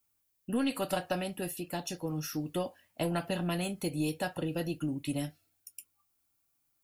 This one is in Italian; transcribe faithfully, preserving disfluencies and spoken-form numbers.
L'unico trattamento efficace conosciuto è una permanente dieta priva di glutine.